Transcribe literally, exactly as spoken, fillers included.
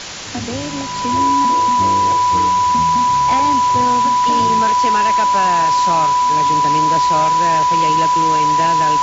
I marxem ara cap a Sort. L'Ajuntament de Sort feia ahir la cloenda del